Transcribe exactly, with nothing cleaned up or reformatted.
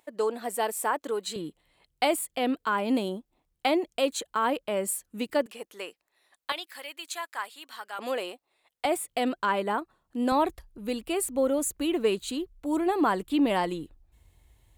दोन हजार सात रोजी एसएमआयने एनएचआयएस विकत घेतले आणि खरेदीच्या काही भागामुळे एसएमआयला नॉर्थ विल्केसबोरो स्पीडवेची पूर्ण मालकी मिळाली.